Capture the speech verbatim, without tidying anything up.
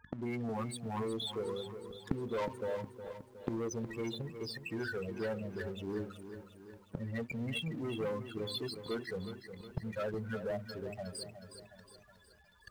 Being once more restored to Udolpho, he was impatient to secure her again under his roof, and had commissioned Ugo to assist Bertram in guiding her back to the castle.